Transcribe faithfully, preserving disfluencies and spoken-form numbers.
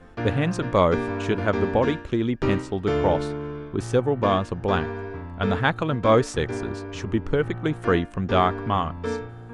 The hands of both should have the body clearly penciled across with several bars of black, and the hackle in both sexes should be perfectly free from dark marks.